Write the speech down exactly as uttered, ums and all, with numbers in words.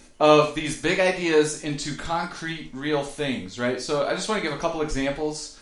of these big ideas into concrete, real things, right? So I just want to give a couple examples